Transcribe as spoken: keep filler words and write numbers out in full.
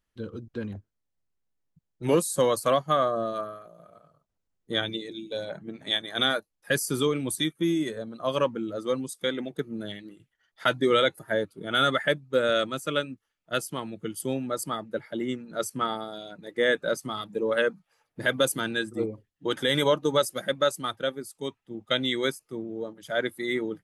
ده الدنيا. بص هو صراحة يعني ال... من يعني انا تحس ذوقي الموسيقي من اغرب الاذواق الموسيقية اللي ممكن يعني حد يقولها لك في حياته. يعني انا بحب آه، مثلا اسمع ام كلثوم، اسمع عبد الحليم، اسمع نجاة، اسمع عبد الوهاب. بحب اسمع الناس دي. ايوه. وتلاقيني برضو بس بحب اسمع ترافيس سكوت وكاني ويست ومش عارف ايه